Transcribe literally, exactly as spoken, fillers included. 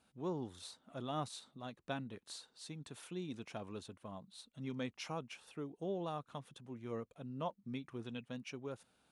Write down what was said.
Wolves, alas, like bandits, seem to flee the traveller's advance, and you may trudge through all our comfortable Europe and not meet with an adventure worth